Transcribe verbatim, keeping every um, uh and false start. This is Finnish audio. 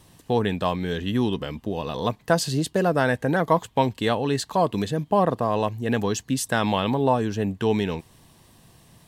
pohdintaa myös YouTuben puolella. Tässä siis pelätään, että nämä kaksi pankkia olisi kaatumisen partaalla ja ne vois pistää maailmanlaajuisen dominon